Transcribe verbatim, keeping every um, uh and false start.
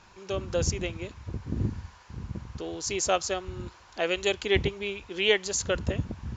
तो हम दस ही देंगे। तो उसी हिसाब से हम एवेंजर की रेटिंग भी रीएडजस्ट करते हैं।